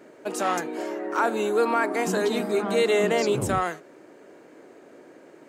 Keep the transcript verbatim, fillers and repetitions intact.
Time. I be with my gang so you could get it anytime.